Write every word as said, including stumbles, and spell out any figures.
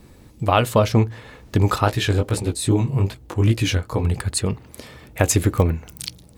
Wahlforschung, demokratische Repräsentation und politischer Kommunikation. Herzlich willkommen.